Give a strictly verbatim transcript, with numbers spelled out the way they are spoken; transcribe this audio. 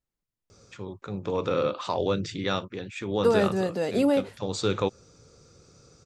就更多的好问题让别人去问，这样子对对对，因为跟同事沟。